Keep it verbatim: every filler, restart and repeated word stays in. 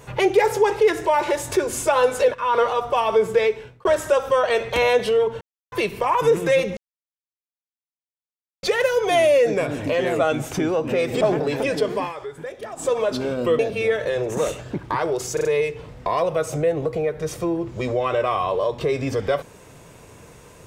And guess what? He has brought his two sons in honor of Father's Day, Christopher and Andrew. Happy Father's mm-hmm. Day, gentlemen, and sons too, okay, hopefully future fathers. Thank y'all so much yeah. for being here. And look, I will say, all of us men looking at this food, we want it all, okay? These are definitely